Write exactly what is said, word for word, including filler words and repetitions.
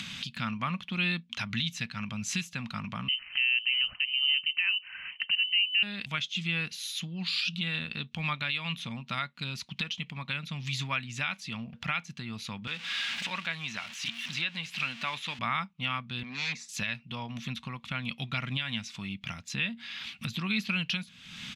Kanban, który tablicę Kanban, system Kanban właściwie słusznie pomagającą, tak, skutecznie pomagającą wizualizacją pracy tej osoby w organizacji. Z jednej strony ta osoba miałaby miejsce do, mówiąc kolokwialnie, ogarniania swojej pracy, z drugiej strony często